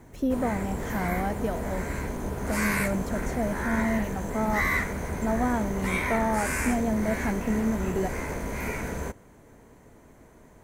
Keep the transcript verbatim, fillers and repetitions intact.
พี่บอกไงคะว่าเดี๋ยวจะมีเงินชดเชยให้แล้วก็ระหว่างนี้ก็เนี่ยยังได้ทำที่นี่หนึ่งเดือน